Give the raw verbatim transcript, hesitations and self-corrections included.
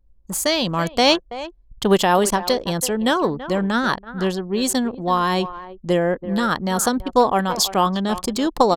the same, aren't they? To which I always have to answer, no, they're not. There's a reason why they're not. Now, some people are not strong enough to do pull-ups.